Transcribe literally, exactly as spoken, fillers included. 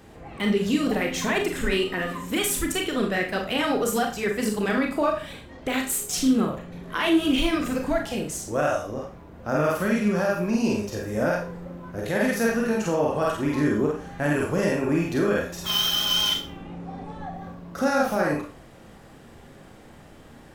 And the you that I tried to create out of this reticulum backup and what was left of your physical memory core, that's T-Mode. I need him for the court case. Well, I'm afraid you have me, Tivia. I can't exactly control what we do and when we do it. Clarifying